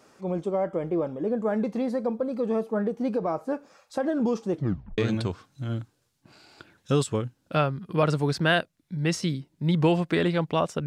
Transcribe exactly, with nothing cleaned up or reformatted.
को मिल चुका है ट्वेंटी वन में, लेकिन ट्वेंटी थ्री से कंपनी को जो है ट्वेंटी थ्री के बाद से सडन बूस्ट देखने को ja. Heel zwaar. Um, waar ze volgens mij Messi niet boven Pelé gaan plaatsen,